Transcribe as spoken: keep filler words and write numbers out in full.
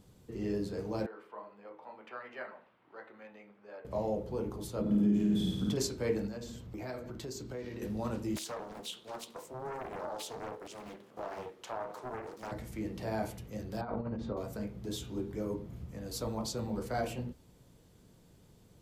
is a letter from the Oklahoma Attorney General recommending that all political subdivisions participate in this. We have participated in one of these settlements once before. We're also represented by Tar Court, McAfee, and Taft in that one, so I think this would go in a somewhat similar fashion.